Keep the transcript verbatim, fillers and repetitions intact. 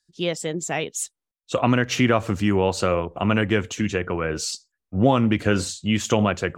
Yes, insights. So I'm going to cheat off of you also. I'm going to give two takeaways. One, because you stole my take,